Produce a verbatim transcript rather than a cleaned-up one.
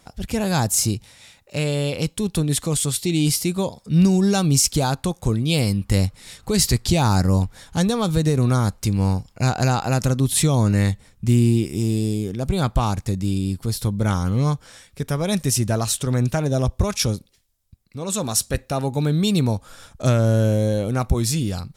Perché ragazzi è, è tutto un discorso stilistico, nulla mischiato col niente, questo è chiaro. Andiamo a vedere un attimo la, la, la traduzione di eh, la prima parte di questo brano, no? Che tra parentesi dalla strumentale, dall'approccio, non lo so, ma aspettavo come minimo eh, una poesia.